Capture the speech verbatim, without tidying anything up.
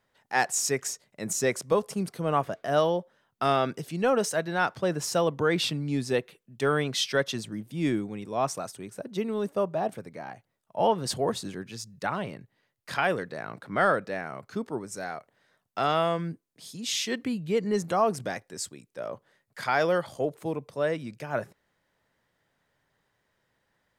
at six and six. Both teams coming off a L. Um, if you noticed, I did not play the celebration music during Stretch's review when he lost last week. So I genuinely felt bad for the guy. All of his horses are just dying. Kyler down, Kamara down, Cooper was out. Um, he should be getting his dogs back this week, though. Kyler, hopeful to play. You got to